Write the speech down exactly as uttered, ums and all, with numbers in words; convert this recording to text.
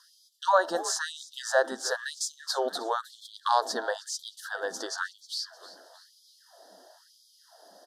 All I can say is that it's an excellent tool to work with the Ultimate Infinite designers.